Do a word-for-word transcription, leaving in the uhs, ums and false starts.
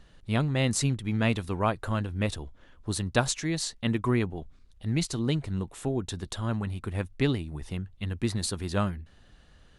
The young man seemed to be made of the right kind of metal, was industrious and agreeable, and Mister Lincoln looked forward to the time when he could have Billy with him in a business of his own.